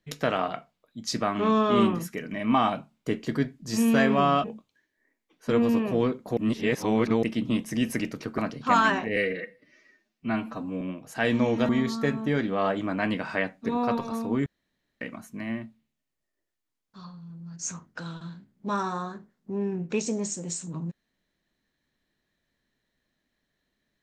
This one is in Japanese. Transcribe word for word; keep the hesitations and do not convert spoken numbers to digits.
できたら一番いいんですけどね。まあ結局実際はそれこそこう、こうに創造的に次々と曲なきゃいけないんで、はい、なんかもう才能が浮遊してっていうよりは今何が流行ってるかとかそういうありますね。ああ、そっか。まあ、うん、ビジネスですもんね。